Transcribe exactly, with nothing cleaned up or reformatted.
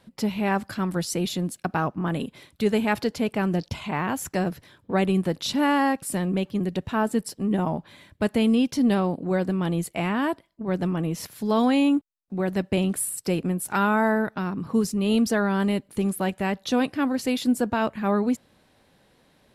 to have conversations about money? Do they have to take on the task of writing the checks and making the deposits? No, but they need to know where the money's at, where the money's flowing, where the bank statements are, um, whose names are on it, things like that. Joint conversations about how are we